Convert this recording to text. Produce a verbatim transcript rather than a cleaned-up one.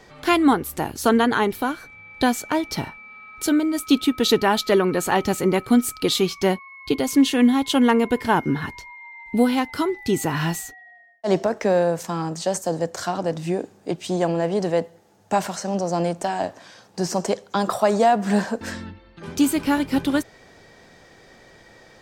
Kein Monster, sondern einfach das Alter. Zumindest die typische Darstellung des Alters in der Kunstgeschichte, die dessen Schönheit schon lange begraben hat. Woher kommt dieser Hass? À l'époque, enfin, déjà, ça devait être rare d'être vieux. Et puis, à mon avis, il devait être pas forcément dans un état de santé incroyable. Diese Karikaturisten